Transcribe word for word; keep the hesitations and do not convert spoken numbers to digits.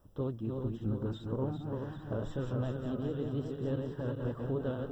В итоге, идучи на «Газпром», все же на перерыве десять лет прихода